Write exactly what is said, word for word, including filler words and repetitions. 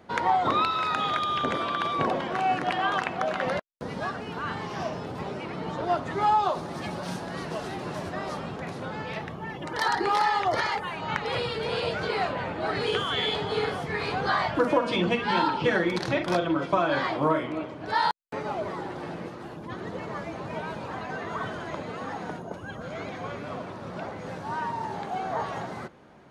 Number fourteen, Hickey on the carry. Take line number five, right.